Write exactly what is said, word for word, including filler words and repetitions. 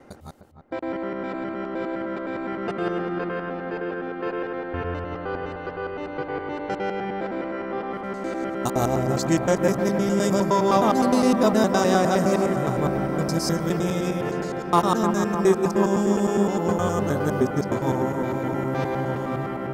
आज की तकदीर को आपने बनाया है, मुझसे भी आनंदित हो, आनंदित हो।